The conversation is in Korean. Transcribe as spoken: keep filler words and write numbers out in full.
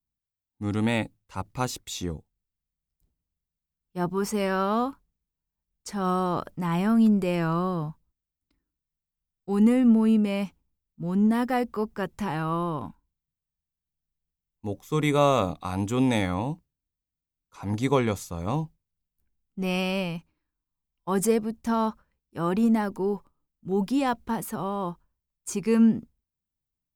물음에 답하십시오. 여보세요? 저 나영인데요. 오늘 모임에 못 나갈 것 같아요. 목소리가 안 좋네요. 감기 걸렸어요? 네. 어제부터 열이 나고 목이 아파서 지금